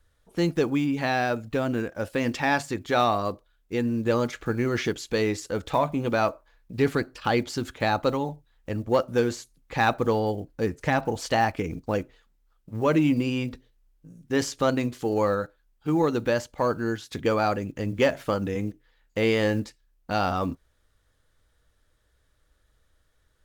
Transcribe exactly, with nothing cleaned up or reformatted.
think that we have done a, a fantastic job in the entrepreneurship space of talking about different types of capital and what those capital, it's capital stacking. Like, what do you need this funding for? Who are the best partners to go out and, and get funding? And um,